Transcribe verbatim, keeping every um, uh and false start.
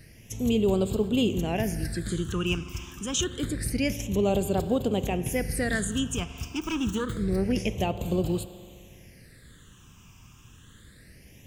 миллионов рублей на развитие территории. За счет этих средств была разработана концепция развития и проведен новый этап благоустройства.